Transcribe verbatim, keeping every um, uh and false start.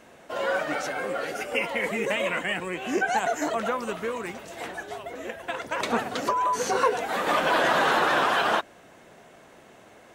He's hanging around with, on top of the building.